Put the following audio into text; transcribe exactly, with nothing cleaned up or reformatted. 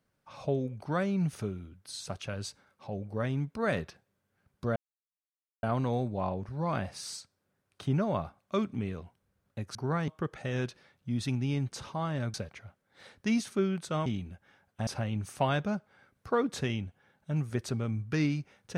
whole grain foods such as whole grain bread, brown or wild rice, quinoa, oatmeal, grain prepared using the entire et cetera. These foods are lean and contain fiber, protein, and vitamin B to